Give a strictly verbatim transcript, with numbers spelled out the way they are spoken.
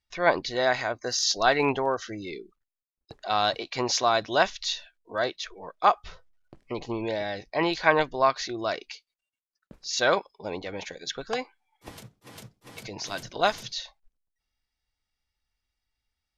front, today I have this sliding door for you. Uh, it can slide left, right, or up, and it can be made out of any kind of blocks you like. So, let me demonstrate this quickly. It can slide to the left,